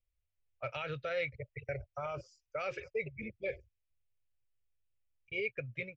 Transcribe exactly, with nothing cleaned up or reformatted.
और आज होता है कि यार काश, काश एक दिन के, एक दिन